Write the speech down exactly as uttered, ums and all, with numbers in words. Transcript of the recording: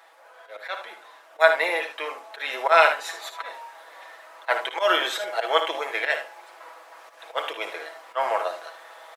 You are happy? One nil, two, three, one. It's okay. And tomorrow you say, I want to win the game. I want to win the game. No more than that.